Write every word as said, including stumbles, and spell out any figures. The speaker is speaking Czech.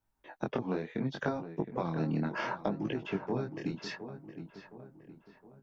A tohle je chemická popálenina a bude tě bolet víc.